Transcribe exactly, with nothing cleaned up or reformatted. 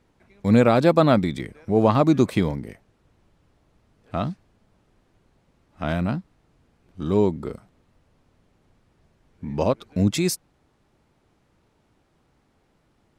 उन्हें राजा बना दीजिए, वो वहां भी दुखी होंगे। हाँ है ना? लोग बहुत ऊंची